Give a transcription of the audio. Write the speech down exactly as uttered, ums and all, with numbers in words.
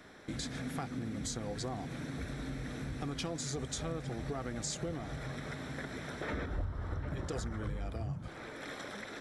fattening themselves up, and the chances of a turtle grabbing a swimmer, it doesn't really add up.